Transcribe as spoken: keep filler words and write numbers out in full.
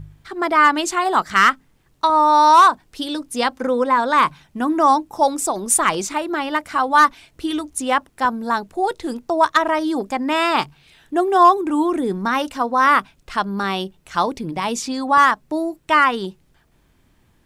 ธรรมดาไม่ใช่หรอคะอ๋อพี่ลูกเจี๊ยบรู้แล้วแหละน้องๆคงสงสัยใช่ไหมล่ะคะว่าพี่ลูกเจี๊ยบกำลังพูดถึงตัวอะไรอยู่กันแน่น้องๆรู้หรือไม่คะว่าทำไมเขาถึงได้ชื่อว่าปูไก่